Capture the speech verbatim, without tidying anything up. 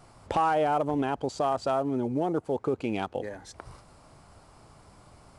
pie out of them, applesauce out of them, and they're wonderful cooking apples. Yeah.